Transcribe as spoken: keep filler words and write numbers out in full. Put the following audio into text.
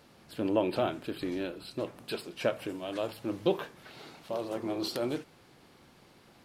It's been a long time, fifteen years. Not just a chapter in my life, it's been a book, as far as I can understand it.